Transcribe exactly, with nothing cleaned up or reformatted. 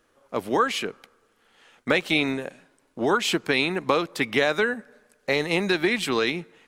of worship, making worshiping both together and individually